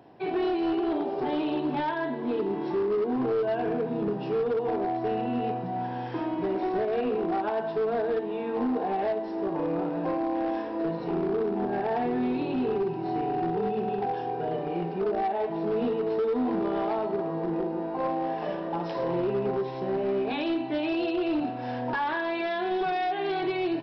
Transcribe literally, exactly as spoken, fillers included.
Watch what you ask for, 'cause you marry easy. But if you ask me tomorrow, I'll say the same.